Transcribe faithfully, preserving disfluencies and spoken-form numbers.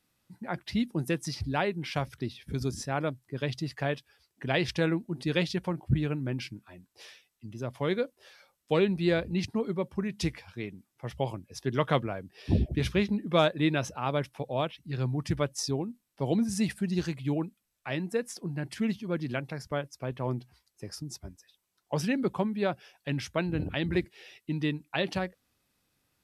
aktiv und setzt sich leidenschaftlich für soziale Gerechtigkeit, Gleichstellung und die Rechte von queeren Menschen ein. In dieser Folge wollen wir nicht nur über Politik reden, versprochen, es wird locker bleiben. Wir sprechen über Lenas Arbeit vor Ort, ihre Motivation, warum sie sich für die Region einsetzt und natürlich über die Landtagswahl zweitausendsechsundzwanzig. Außerdem bekommen wir einen spannenden Einblick in den Alltag